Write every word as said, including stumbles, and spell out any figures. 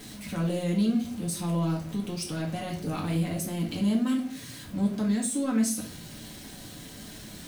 extra learning, jos haluaa tutustua ja perehtyä aiheeseen enemmän, mutta myös Suomessa